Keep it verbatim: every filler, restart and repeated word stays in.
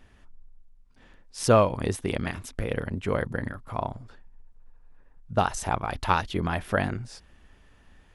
So is the emancipator and joy-bringer called. Thus have I taught you, my friends.